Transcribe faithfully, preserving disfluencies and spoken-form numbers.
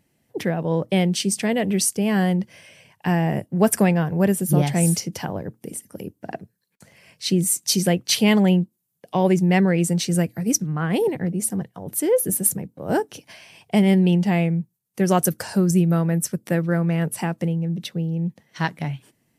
trouble, and she's trying to understand uh, what's going on. What is this all yes. trying to tell her, basically? But she's she's like channeling all these memories, and she's like, are these mine? Or are these someone else's? Is this my book? And in the meantime, there's lots of cozy moments with the romance happening in between. Hot guy.